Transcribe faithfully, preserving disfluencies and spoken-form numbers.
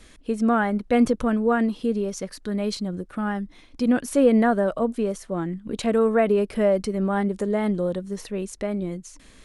His mind, bent upon one hideous explanation of the crime, did not see another obvious one, which had already occurred to the mind of the landlord of the Three Spaniards.